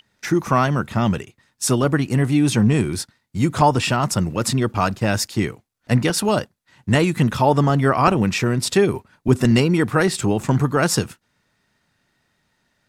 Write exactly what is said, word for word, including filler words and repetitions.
True crime or comedy, celebrity interviews or news, you call the shots on what's in your podcast queue. And guess what? Now you can call them on your auto insurance too with the Name Your Price tool from Progressive.